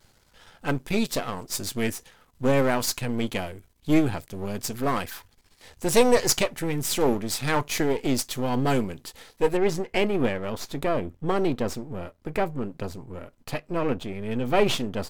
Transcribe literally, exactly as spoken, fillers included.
And Peter answers with, "Where else can we go? You have the words of life." The thing that has kept her enthralled is how true it is to our moment, that there isn't anywhere else to go. Money doesn't work, the government doesn't work, technology and innovation doesn't